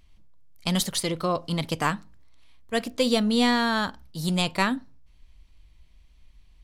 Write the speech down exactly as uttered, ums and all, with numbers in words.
ενώ στο εξωτερικό είναι αρκετά. Πρόκειται για μια γυναίκα